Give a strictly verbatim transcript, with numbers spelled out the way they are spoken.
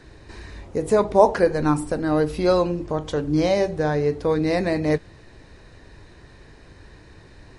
je ceo pokret da nastane ovaj film počeo od nje, da je to njena energija.